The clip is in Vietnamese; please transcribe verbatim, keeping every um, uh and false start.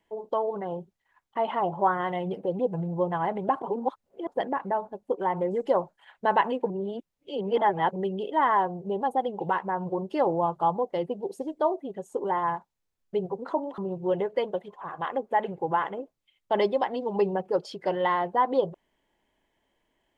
ô tô này, hay Hải Hòa này, những cái điểm mà mình vừa nói là miền Bắc là cũng không hấp dẫn bạn đâu. Thật sự là nếu như kiểu mà bạn đi cùng ý thì như là là mình nghĩ là nếu mà gia đình của bạn mà muốn kiểu ờ, có một cái dịch vụ xe buýt tốt thì thật sự là mình cũng không mình vừa nêu tên có thể thỏa mãn được gia đình của bạn ấy. Còn nếu như bạn đi một mình mà kiểu chỉ cần là ra biển